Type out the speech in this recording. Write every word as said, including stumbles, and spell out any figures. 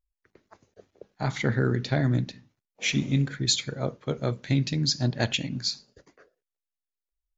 After her retirement, she increased her output of paintings and etchings.